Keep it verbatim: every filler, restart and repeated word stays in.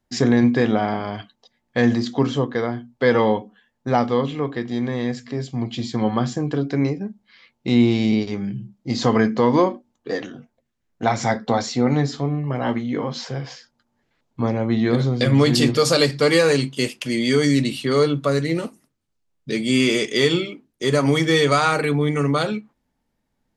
excelente la, el discurso que da, pero la dos lo que tiene es que es muchísimo más entretenida y, y sobre todo el- las actuaciones son maravillosas, maravillosas Es en muy serio. chistosa la historia del que escribió y dirigió El Padrino, de que él era muy de barrio, muy normal,